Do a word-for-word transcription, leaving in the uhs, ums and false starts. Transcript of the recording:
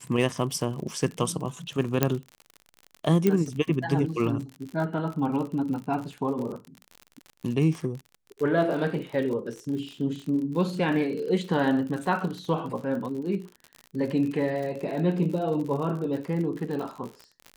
وفي مارينا خمسة وفي ستة وسبعة في تشوف الفيلل. انا دي بس بالنسبه لي الدهب بالدنيا كلها. مثلا رحتها ثلاث مرات ما اتمتعتش في ولا مرة. ليه كده؟ كلها في أماكن حلوة بس مش مش بص يعني قشطة يعني اتمتعت بالصحبة فاهم قصدي؟ لكن ك... كأماكن بقى وانبهار بمكان وكده لأ خالص.